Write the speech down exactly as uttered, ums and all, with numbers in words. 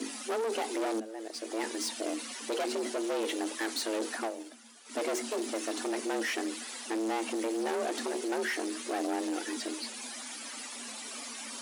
When we get beyond the limits of the atmosphere, we get into the region of absolute cold, because heat is atomic motion, and there can be no atomic motion where there are no atoms.